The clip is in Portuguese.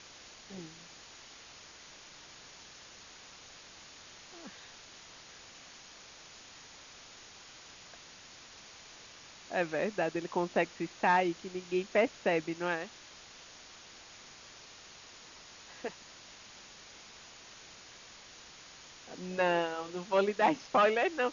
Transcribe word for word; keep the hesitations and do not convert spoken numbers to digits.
Hum. É verdade, ele consegue se sair que ninguém percebe, não é? Não, não vou lhe dar spoiler, não.